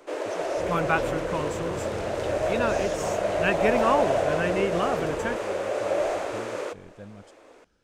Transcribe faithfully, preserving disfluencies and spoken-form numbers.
going back through consoles. You know, it's they're getting old and they need love and attention.